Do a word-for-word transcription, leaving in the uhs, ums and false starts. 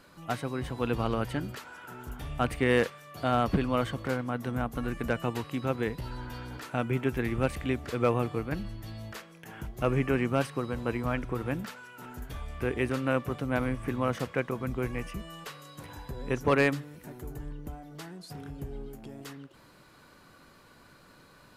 আশা করি সকলে ভালো আছেন। আজকে ফিল্মোরা সফটওয়্যারের মাধ্যমে আপনাদেরকে দেখাবো কিভাবে ভিডিওতে রিভার্স ক্লিপ ব্যবহার করবেন, ভিডিও রিভার্স করবেন বা রিওয়াইন্ড করবেন। তো এই জন্য প্রথমে আমি ফিল্মোরা সফটওয়্যারটা ওপেন করে নিয়েছি। এরপরে